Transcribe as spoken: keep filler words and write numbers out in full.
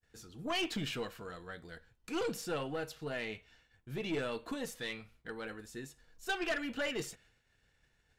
This is way too short for a regular Goonso Let's Play video quiz thing, or whatever this is. So we gotta replay this.